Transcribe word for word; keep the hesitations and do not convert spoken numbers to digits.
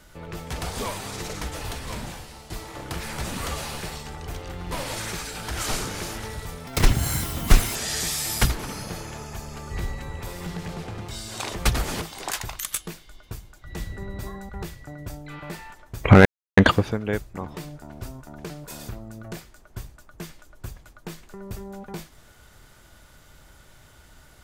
Griffin lebt noch.